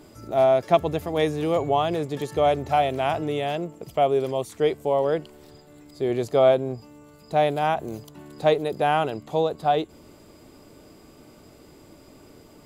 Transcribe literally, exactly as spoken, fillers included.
A couple different ways to do it. One is to just go ahead and tie a knot in the end. That's probably the most straightforward. So you just go ahead and tie a knot and tighten it down and pull it tight.